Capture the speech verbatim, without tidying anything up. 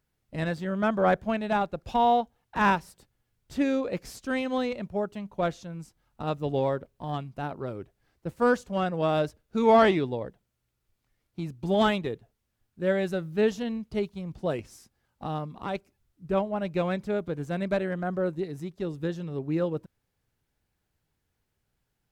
And as you remember, I pointed out that Paul asked two extremely important questions of the Lord on that road. The first one was, who are you, Lord? He's blinded. There is a vision taking place. Um, I don't want to go into it, but does anybody remember the Ezekiel's vision of the wheel with